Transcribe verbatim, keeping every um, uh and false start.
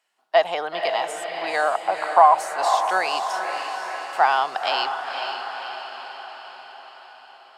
At Haley McGinnis, we're across the street from a